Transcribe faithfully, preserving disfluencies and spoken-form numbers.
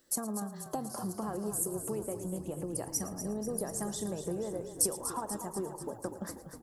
像了吗？但很不好意思，我不会在今天点鹿角巷了，因为鹿角巷是每个月的九号它才会有活动。